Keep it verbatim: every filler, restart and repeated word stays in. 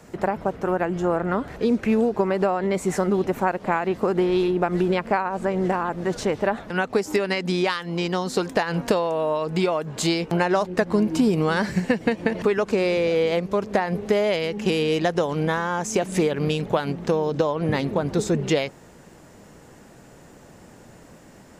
tre quattro ore al giorno. In più, come donne, si sono dovute far carico dei bambini a casa, in D A D, eccetera. È una questione di anni, non soltanto di oggi, una lotta continua. Quello che è importante è che la donna si affermi in quanto donna, in quanto soggetto.